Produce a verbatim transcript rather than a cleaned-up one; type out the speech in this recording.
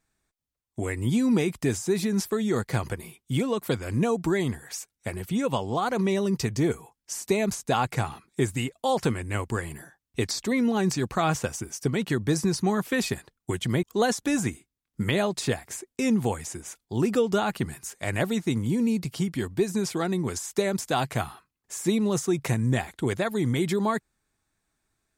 When you make decisions for your company, you look for the no-brainers. And if you have a lot of mailing to do, Stamps dot com is the ultimate no-brainer. It streamlines your processes to make your business more efficient, which makes less busy. Mail checks, invoices, legal documents, and everything you need to keep your business running with Stamps dot com. Seamlessly connect with every major market.